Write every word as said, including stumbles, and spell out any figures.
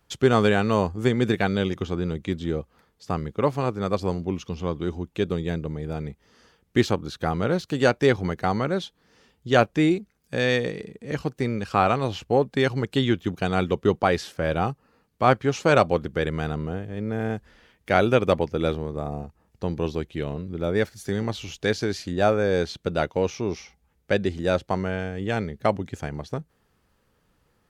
Σπύρο Ανδριανό, Δημήτρη Κανέλη, Κωνσταντίνο Κίτζιο στα μικρόφωνα, την Ατάστα Δαμοπούλου στην κονσόλα του ήχου και τον Γιάννη τον Μεϊδάνη πίσω από τις κάμερες. Και γιατί έχουμε κάμερες? Γιατί ε, έχω την χαρά να σας πω ότι έχουμε και YouTube κανάλι το οποίο πάει σφαίρα. Πάει πιο σφαίρα από ό,τι περιμέναμε. Είναι καλύτερα τα αποτελέσματα των προσδοκιών. Δηλαδή αυτή τη στιγμή είμαστε στους τέσσερις χιλιάδες πεντακόσιους, πέντε χιλιάδες πάμε Γιάννη, κάπου εκεί θα είμαστε.